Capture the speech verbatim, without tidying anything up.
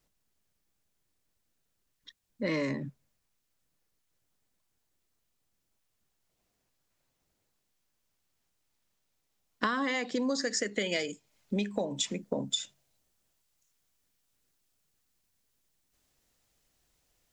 É, ah, é? Que música que você tem aí? Me conte, me conte.